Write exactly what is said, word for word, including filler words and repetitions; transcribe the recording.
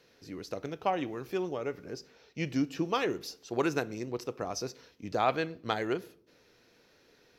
You were stuck in the car, you weren't feeling whatever it is, you do two Ma'arivs. So what does that mean? What's the process? You daven Ma'ariv,